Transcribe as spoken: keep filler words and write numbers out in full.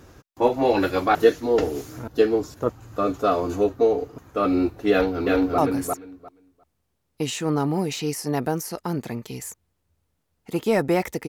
หกโมงแล้วก็บ่ายเจ็ดโมงเจ็ดโมงตอนเช้าหกโมงตอนเที่ยงยัง Iš šių namų išeisiu nebent su antrankiais. Reikėjo bėgti,